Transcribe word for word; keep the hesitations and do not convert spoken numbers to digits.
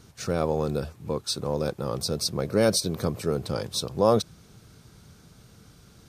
travel and the books and all that nonsense. And my grants didn't come through in time. So long.